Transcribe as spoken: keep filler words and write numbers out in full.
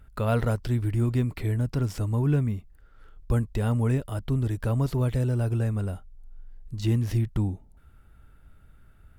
काल रात्री video game खेळणं तर जमवलं मी, पण त्यामुळे आतून रिकामंच वाटायला लागलंय मला. जेन झी टू